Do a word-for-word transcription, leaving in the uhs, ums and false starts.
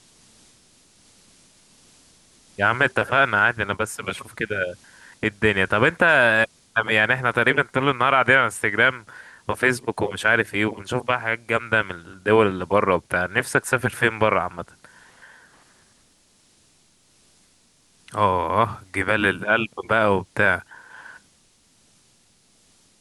يا عم اتفقنا عادي، انا بس بشوف كده إيه الدنيا. طب انت، يعني احنا تقريبا طول النهار قاعدين على انستجرام وفيسبوك ومش عارف ايه، وبنشوف بقى حاجات جامدة من الدول اللي بره وبتاع. نفسك تسافر فين بره عامة؟ اه، جبال الألب بقى وبتاع.